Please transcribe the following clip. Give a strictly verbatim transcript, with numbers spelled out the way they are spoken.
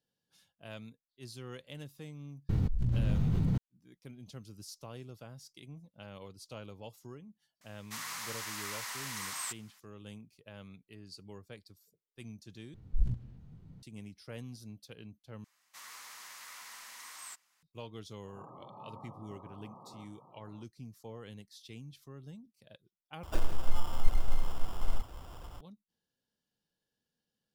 Um, is there anything um, in terms of the style of asking uh, or the style of offering, um, whatever you're offering in exchange for a link um, is a more effective thing to do? Seeing any trends in, t- in terms of bloggers or other people who are going to link to you are looking for in exchange for a link? Uh, one?